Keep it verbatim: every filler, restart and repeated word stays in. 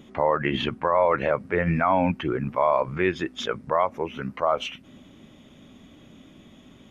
Parties abroad have been known to involve visits of brothels and prostitutes.